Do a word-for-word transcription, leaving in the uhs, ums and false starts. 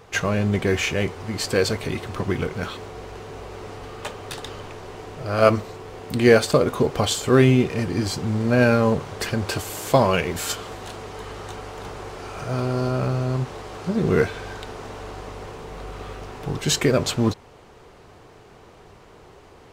try and negotiate these stairs. Okay, you can probably look now. Um, yeah, I started at quarter past three. It is now ten to five. Um, I think we're, we're just getting up towards